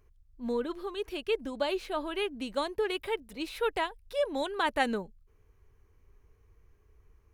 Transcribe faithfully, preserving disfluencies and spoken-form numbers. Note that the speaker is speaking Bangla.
মরুভূমি থেকে দুবাই শহরের দিগন্তরেখার দৃশ্যটা কি মন মাতানো!